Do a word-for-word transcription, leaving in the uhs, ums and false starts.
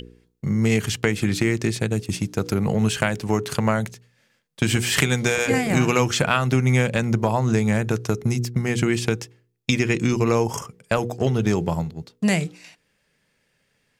meer gespecialiseerd is. Hè, dat je ziet dat er een onderscheid wordt gemaakt tussen verschillende ja, ja. urologische aandoeningen en de behandelingen. Hè, dat dat niet meer zo is dat iedere uroloog elk onderdeel behandelt. Nee.